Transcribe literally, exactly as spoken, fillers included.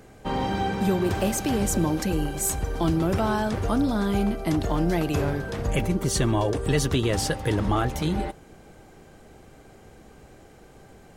You're with S B S Maltese on mobile, online and on radio. قاعدين تسمعوا ال إس بي إس بالمالتي.